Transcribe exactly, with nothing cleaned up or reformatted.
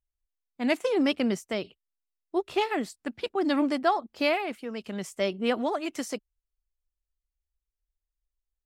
And if you make a mistake, who cares? The people in the room, they don't care if you make a mistake. They want you to succeed.